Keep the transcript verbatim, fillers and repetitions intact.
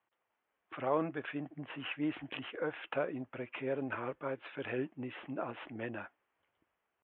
Frauen befinden sich wesentlich öfter in prekären Arbeitsverhältnissen als Männer.